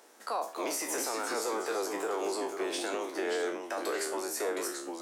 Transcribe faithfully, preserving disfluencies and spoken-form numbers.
Ko. My síce sa nachádzame teraz v Gitarovom múzeu v Piešťanoch, kde táto expozícia